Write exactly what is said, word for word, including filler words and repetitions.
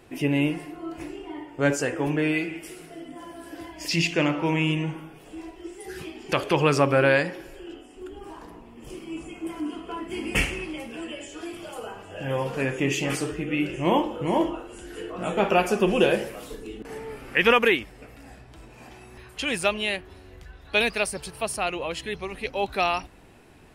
Stěny, vé cé kombi, střížka na komín, tak tohle zabere. Jo, tady taky ještě něco chybí. No, no, nějaká práce to bude. Je to dobrý. Čili za mě penetrace před fasádu a veškeré povrchy OK